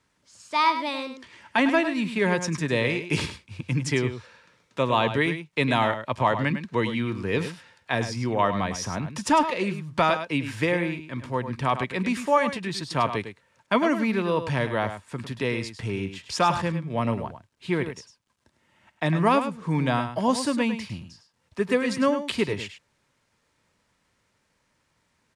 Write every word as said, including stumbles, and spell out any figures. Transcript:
Seven. I invited you here, Hudson, today into the library in our apartment where you live, as you are my son, to talk about a very important topic. And before I introduce the topic, I want to read a little paragraph from today's page, Psachim one oh one. Here it is. And Rav Huna also maintains that there is no Kiddush